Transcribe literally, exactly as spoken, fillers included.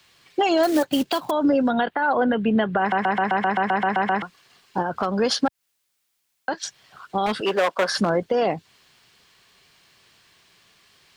Ngayon, nakita ko may mga tao na binabasa uh, Congressman of Ilocos Norte.